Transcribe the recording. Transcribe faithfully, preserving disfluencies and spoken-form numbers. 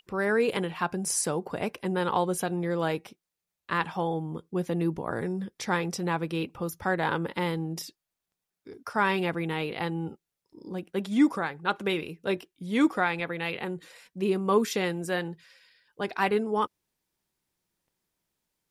temporary and it happens so quick. And then all of a sudden you're like at home with a newborn trying to navigate postpartum and crying every night, and like like you crying, not the baby, like you crying every night, and the emotions, and like I didn't want